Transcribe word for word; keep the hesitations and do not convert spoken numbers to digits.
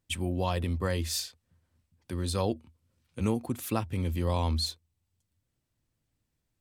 usual wide embrace. The result, an awkward flapping of your arms.